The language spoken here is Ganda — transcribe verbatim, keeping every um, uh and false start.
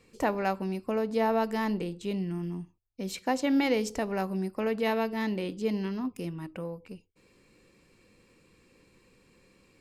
Ekitabula ku mikolo gy'Abaganda egy'ennono. Ekika ky'emmere ekitabula ku mikolo gy'Abaganda egy'ennono ge matooke.